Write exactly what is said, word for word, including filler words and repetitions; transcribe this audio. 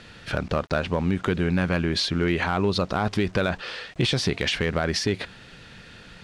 fenntartásban működő nevelőszülői hálózat átvétele és a székesfehérvári szék